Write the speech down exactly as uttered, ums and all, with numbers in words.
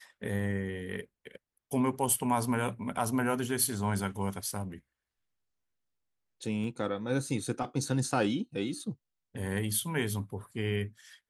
É, como eu posso tomar as, melhor, as melhores decisões agora, sabe? Sim, cara. Mas assim, você tá pensando em sair? É isso? É isso mesmo, porque